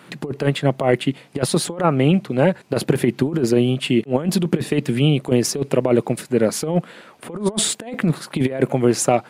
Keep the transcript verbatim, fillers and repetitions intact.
importante na parte de assessoramento, né, das prefeituras. A gente, antes do prefeito vir e conhecer o trabalho da confederação, foram os nossos técnicos que vieram conversar